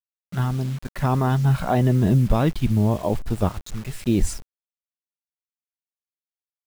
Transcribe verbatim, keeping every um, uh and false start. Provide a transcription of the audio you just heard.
Namen bekam er nach einem in Baltimore aufbewahrten Gefäß.